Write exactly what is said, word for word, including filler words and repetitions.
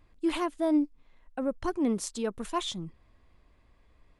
You have, then, a repugnance to your profession?